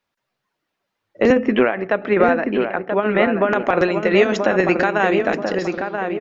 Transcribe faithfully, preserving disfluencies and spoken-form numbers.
És de titularitat privada i, actualment, bona part de l'interior està dedicada a habitatges.